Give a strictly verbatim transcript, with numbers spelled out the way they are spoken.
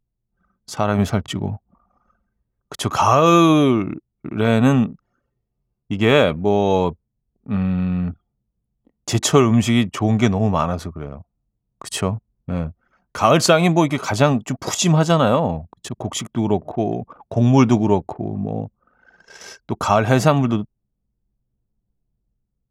사람이 살찌고. 그쵸. 가을에는 이게 뭐 음, 제철 음식이 좋은 게 너무 많아서 그래요. 그쵸? 예. 가을상이 뭐 이게 가장 좀 푸짐하잖아요. 그쵸? 곡식도 그렇고 곡물도 그렇고 뭐 또 가을 해산물도